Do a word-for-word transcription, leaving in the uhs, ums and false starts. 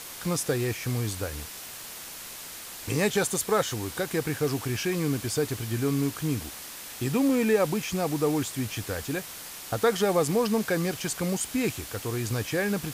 к настоящему изданию. Меня часто спрашивают, как я прихожу к решению написать определенную книгу, и думаю ли обычно об удовольствии читателя, а также о возможном коммерческом успехе, который изначально представляет